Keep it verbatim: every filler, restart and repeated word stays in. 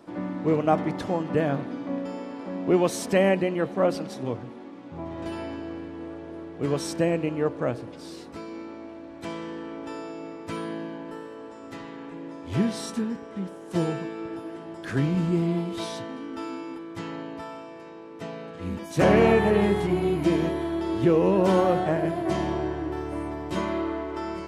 We will not be torn down. We will stand in your presence, Lord. We will stand in your presence. You stood before creation, eternity in your hand.